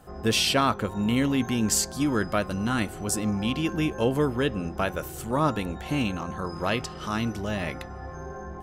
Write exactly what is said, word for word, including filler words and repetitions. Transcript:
The shock of nearly being skewered by the knife was immediately overridden by the throbbing pain on her right hind leg.